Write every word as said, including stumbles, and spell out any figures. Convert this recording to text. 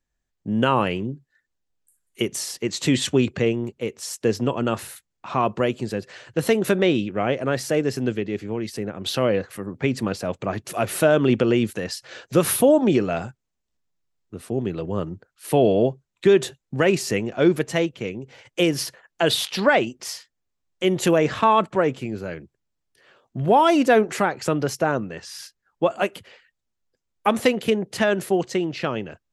Nine, it's it's too sweeping. It's there's not enough hard braking zones. The thing for me, right, and I say this in the video, if you've already seen it, I'm sorry for repeating myself, but I, I firmly believe this. The formula, the Formula One for good racing, overtaking, is a straight into a hard braking zone. Why don't tracks understand this? What, like, I'm thinking turn fourteen China.